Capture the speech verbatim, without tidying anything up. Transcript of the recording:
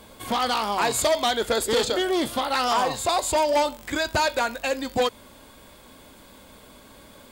I saw manifestation. I saw someone greater than anybody.